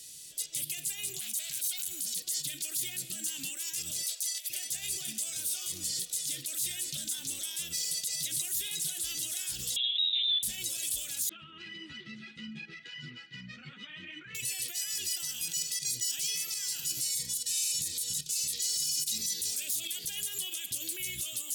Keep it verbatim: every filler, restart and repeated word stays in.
Es que tengo el corazón cien por ciento enamorado. Es que tengo el corazón cien por ciento enamorado. cien por ciento enamorado. Tengo el corazón. Rafael Enrique Peralta. Ahí le va. Por eso la pena no va conmigo.